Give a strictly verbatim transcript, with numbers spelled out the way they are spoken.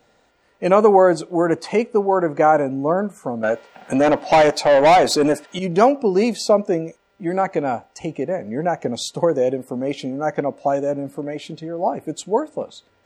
In other words, we're to take the Word of God and learn from it and then apply it to our lives. And if you don't believe something, you're not going to take it in. You're not going to store that information. You're not going to apply that information to your life. It's worthless.